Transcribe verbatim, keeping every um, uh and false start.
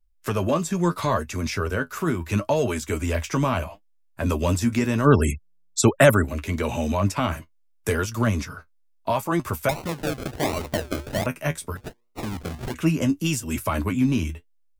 For the ones who work hard to ensure their crew can always go the extra mile, and the ones who get in early so everyone can go home on time, there's Grainger, offering professional product expert. Quickly and easily find what you need.